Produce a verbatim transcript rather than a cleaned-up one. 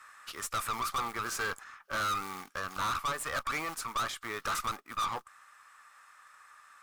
ist. Dafür muss man gewisse ähm, Nachweise erbringen, zum Beispiel, dass man überhaupt